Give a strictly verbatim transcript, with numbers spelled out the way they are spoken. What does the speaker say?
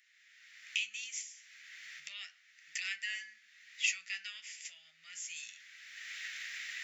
Ennis bought Garden Stroganoff for Mercy.